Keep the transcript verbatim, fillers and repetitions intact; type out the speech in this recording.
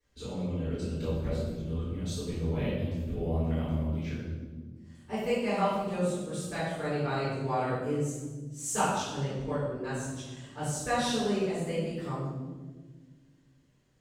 It's only when there is an adult present that you'll, you know, slip it away and they can pull on their on their own leisure. I think a healthy dose of respect for any body of water is such an important message, especially as they become